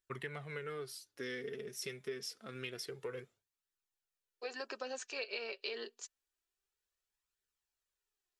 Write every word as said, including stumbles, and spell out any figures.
¿Por qué más o menos te sientes admiración por él? Pues lo que pasa es que eh, él